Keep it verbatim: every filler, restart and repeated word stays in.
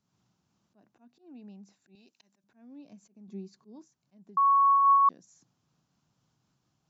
but parking remains free at the primary and secondary schools and the churches.